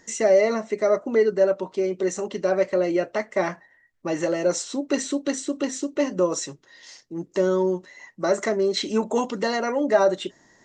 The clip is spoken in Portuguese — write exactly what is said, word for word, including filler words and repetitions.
Se a ela ficava com medo dela, porque a impressão que dava é que ela ia atacar, mas ela era super, super, super, super dócil. Então, basicamente, e o corpo dela era alongado, tipo,